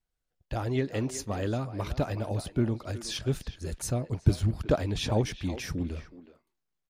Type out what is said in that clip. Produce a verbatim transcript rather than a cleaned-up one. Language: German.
Daniel Enzweiler machte eine Ausbildung als Schriftsetzer und besuchte eine Schauspielschule.